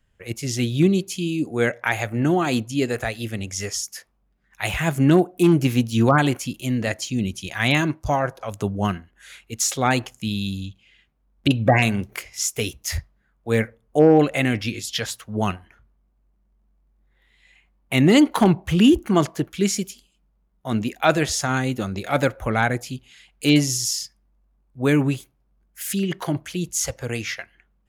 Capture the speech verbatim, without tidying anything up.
It is a unity where I have no idea that I even exist. I have no individuality in that unity. I am part of the one. It's like the Big Bang state where all energy is just one. And then complete multiplicity on the other side, on the other polarity, is where we feel complete separation.